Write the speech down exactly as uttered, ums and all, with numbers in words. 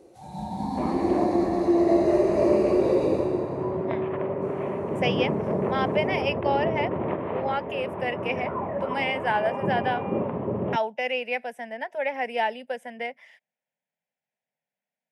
सही है। वहाँ पे ना एक और है, वहाँ केव करके है। तुम्हें ज़्यादा से ज़्यादा आउटर एरिया पसंद है ना, थोड़े हरियाली पसंद है,